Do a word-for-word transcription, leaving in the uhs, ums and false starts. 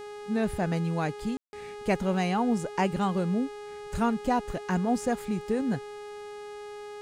neuf à Maniwaki, quatre-vingt-onze à Grand Remous, trente-quatre à Montserflitune,